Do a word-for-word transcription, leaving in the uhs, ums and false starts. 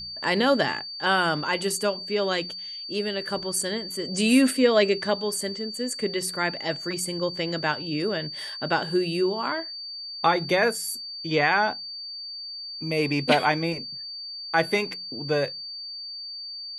I know that. Um, I just don't feel like even a couple sentences. Do you feel like a couple sentences could describe every single thing about you and about who you are? I guess, yeah, maybe. But I mean, I think the